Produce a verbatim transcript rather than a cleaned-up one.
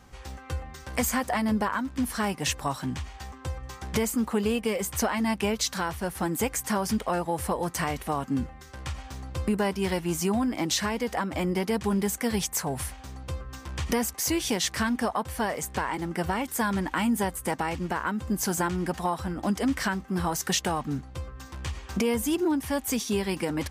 Es hat einen Beamten freigesprochen. Dessen Kollege ist zu einer Geldstrafe von sechstausend Euro verurteilt worden. Über die Revision entscheidet am Ende der Bundesgerichtshof. Das psychisch kranke Opfer ist bei einem gewaltsamen Einsatz der beiden Beamten zusammengebrochen und im Krankenhaus gestorben. Der siebenundvierzigjährige mit